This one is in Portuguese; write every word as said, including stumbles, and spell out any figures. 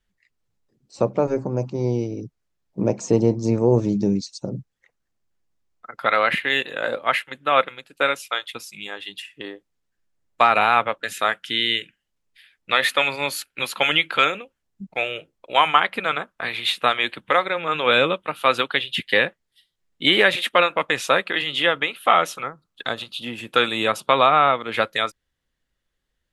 Só pra ver como é que, como é que seria desenvolvido isso, sabe? Ah, cara, eu acho, eu acho muito da hora, muito interessante, assim, a gente parar pra pensar que nós estamos nos, nos comunicando com uma máquina, né? A gente está meio que programando ela para fazer o que a gente quer. E a gente parando para pensar que hoje em dia é bem fácil, né? A gente digita ali as palavras, já tem as